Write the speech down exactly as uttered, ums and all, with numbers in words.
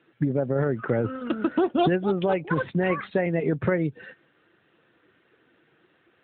you've ever heard, Chris. This is like the snake saying that you're pretty.